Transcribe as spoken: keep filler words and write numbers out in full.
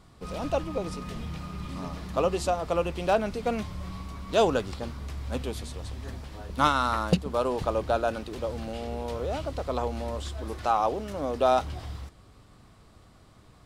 Antar juga ke situ. Nah, kalau bisa kalau dipindah nanti kan jauh lagi kan. Nah itu sesuatu. Nah itu baru kalau Gala nanti udah umur ya katakanlah umur sepuluh tahun udah